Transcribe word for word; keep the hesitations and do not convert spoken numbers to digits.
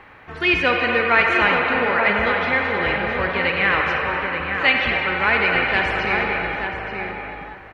Please open the right side door and look carefully before getting out. Thank you for riding with us too.